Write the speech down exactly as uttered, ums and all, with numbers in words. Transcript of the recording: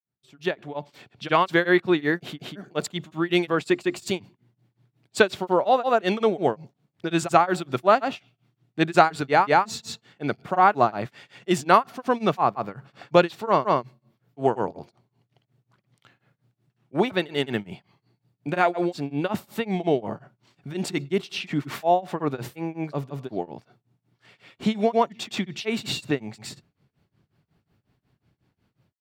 reject? Well, John's very clear. He, he, let's keep reading verse six sixteen. It says, for all that in the world, the desires of the flesh, the desires of the eyes, and the pride of life is not from the Father, but it's from the world. We have an enemy that wants nothing more than to get you to fall for the things of, of the world. He wants you to chase things